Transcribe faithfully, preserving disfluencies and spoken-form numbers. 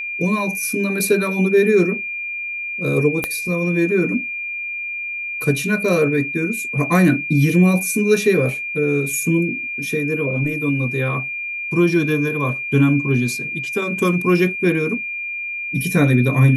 on altısında mesela onu veriyorum. E, robotik sınavını veriyorum. Kaçına kadar bekliyoruz? Ha, aynen. yirmi altısında da şey var. E, sunum şeyleri var. Neydi onun adı ya? Proje ödevleri var. Dönem projesi. İki tane term project veriyorum. İki tane bir de aynı